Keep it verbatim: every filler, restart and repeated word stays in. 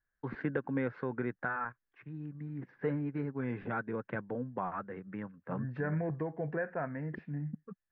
O Cida começou a gritar, time sem vergonha, já deu aqui a bombada, arrebentando Já tudo. mudou completamente, né?